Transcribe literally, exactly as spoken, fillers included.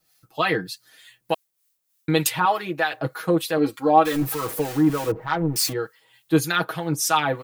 players. But the mentality that a coach that was brought in for a full rebuild is having this year does not coincide with